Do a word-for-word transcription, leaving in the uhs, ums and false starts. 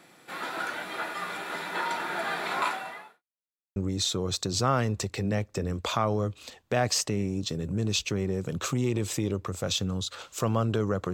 Resource designed to connect and empower backstage and administrative and creative theater professionals from underrepresented